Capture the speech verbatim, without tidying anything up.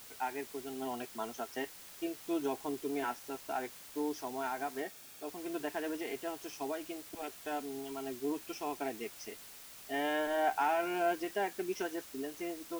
আগের প্রজন্মের অনেক মানুষ আছে, কিন্তু যখন তুমি আস্তে আস্তে আরেকটু সময় আগাবে তখন কিন্তু দেখা যাবে যে এটা হচ্ছে সবাই কিন্তু একটা মানে গুরুত্ব সহকারে দেখছে। আর যেটা একটা বিষয় যে ফ্রিল্যান্সিং কিন্তু